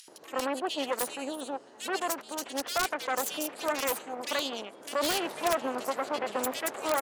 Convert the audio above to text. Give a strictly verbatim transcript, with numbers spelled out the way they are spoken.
Про майбутнє Євросоюзу, вибори Сполучених Штатів та російську агресію в Україні. Вони відкладно заходять до мистецтва